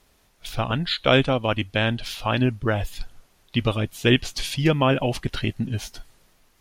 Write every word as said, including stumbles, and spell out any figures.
Veranstalter war die Band Final Breath, die bereits selbst viermal aufgetreten ist.